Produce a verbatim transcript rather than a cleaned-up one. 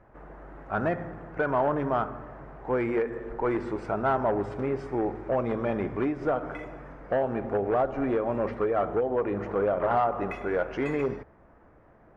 a ne prema onima koji, je, koji su sa nama u smislu on je meni blizak, on mi povlađuje ono što ja govorim, što ja radim, što ja činim.